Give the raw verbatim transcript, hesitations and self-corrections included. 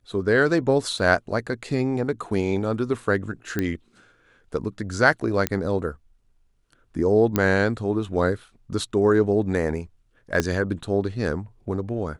So there they both sat like a king and a queen under the fragrant tree that looked exactly like an elder. The old man told his wife the story of old Nanny, as it had been told to him when a boy.